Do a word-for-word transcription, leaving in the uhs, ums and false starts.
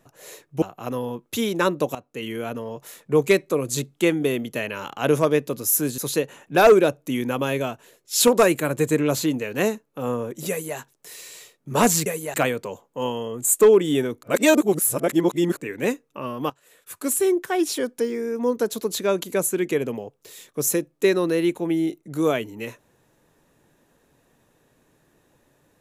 あの P なんとかっていうあのロケットの実験名みたいなアルファベットと数字、そしてラウラっていう名前が初代から出てるらしいんだよね。うん、いやいやマジかいやかよと、うん、ストーリーへのラギアドコクサダギモギムっていうね、あまあ伏線回収っていうものとはちょっと違う気がするけれども、これ設定の練り込み具合にね